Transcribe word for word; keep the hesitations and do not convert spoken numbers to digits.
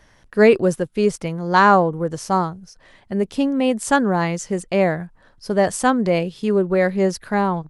Great was the feasting, loud were the songs, and the king made sunrise his heir, so that some day he would wear his crown.